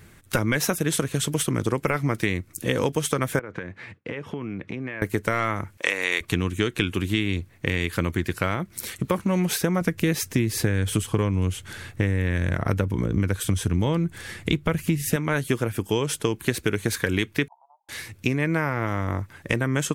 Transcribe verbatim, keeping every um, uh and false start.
Τα μέσα σταθερής τροχιάς όπως το μετρό πράγματι, ε, όπως το αναφέρατε, έχουν, είναι αρκετά ε, καινούριο και λειτουργεί ε, ικανοποιητικά. Υπάρχουν όμως θέματα και στις, ε, στους χρόνους ε, αντα, μεταξύ των σειρμών. Υπάρχει θέμα γεωγραφικό στο ποιες περιοχές καλύπτει. Είναι ένα, ένα μέσο